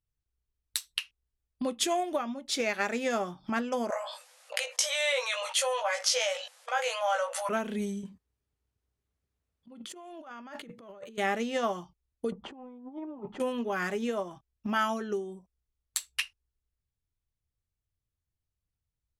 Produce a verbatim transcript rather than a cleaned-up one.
Mucungwa mucek aryo maluro gitye i nge mucungwa acel ma kingolo bute ari. Mucungwa ma kipoko iye aryo ocung i nyim mucungwa aryo ma olu.